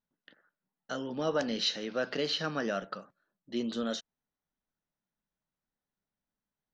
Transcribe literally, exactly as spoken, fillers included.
Alomar va néixer i va créixer a Mallorca, dins una societat